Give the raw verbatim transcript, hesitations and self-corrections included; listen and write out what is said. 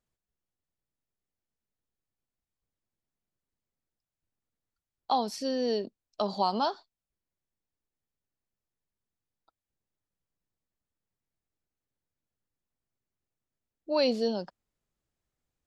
哦，是耳环吗？位置很